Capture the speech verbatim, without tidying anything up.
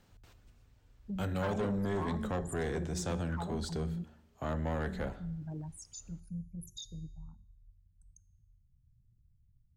A northern move incorporated the southern coast of Armorica. Ballaststoffen feststellbar.